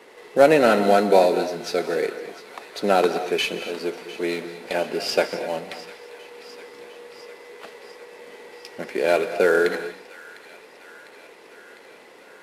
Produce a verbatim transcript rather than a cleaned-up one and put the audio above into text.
Running on one bulb isn't so great. It's not as efficient as if we add this second one. If you add a third,